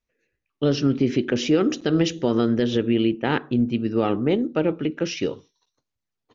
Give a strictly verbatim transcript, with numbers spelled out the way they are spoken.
Les notificacions també es poden deshabilitar individualment per aplicació.